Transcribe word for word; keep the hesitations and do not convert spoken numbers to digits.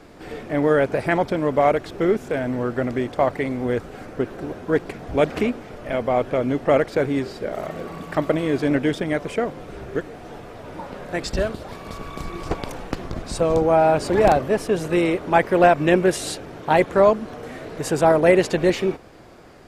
And we're at the Hamilton Robotics booth, and we're going to be talking with Rick Ludke about uh, new products that his uh, company is introducing at the show. Rick? Thanks, Tim. So, uh, so yeah, this is the Microlab Nimbus iProbe. This is our latest edition.